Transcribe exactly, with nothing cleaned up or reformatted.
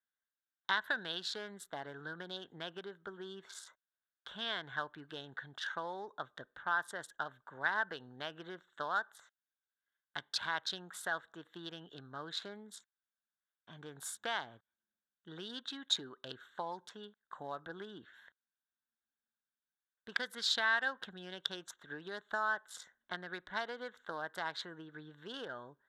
Affirmations that illuminate negative beliefs can help you gain control of the process of grabbing negative thoughts, attaching self-defeating emotions, and instead lead you to a faulty core belief. Because the shadow communicates through your thoughts, and the repetitive thoughts actually reveal